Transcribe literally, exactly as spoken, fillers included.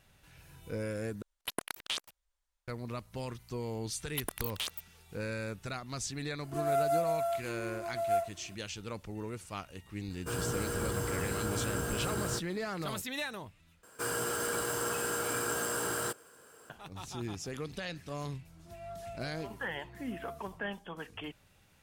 eh, da un rapporto stretto eh, tra Massimiliano Bruno e Radio Rock, eh, anche perché ci piace troppo quello che fa e quindi giustamente poi tocca che rimango sempre. Ciao Massimiliano. Ciao Massimiliano. Sì, sei contento? Eh? Eh, sì, sono contento perché